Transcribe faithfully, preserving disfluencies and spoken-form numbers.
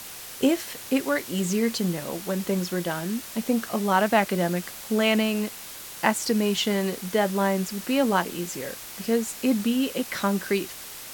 If it were easier to know when things were done, I think a lot of academic planning, estimation, deadlines would be a lot easier because it'd be a concrete